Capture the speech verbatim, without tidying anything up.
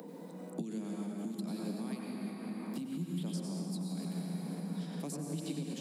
Oder Blut allgemein, wie Blutplasma und so weiter. Was ein wichtiger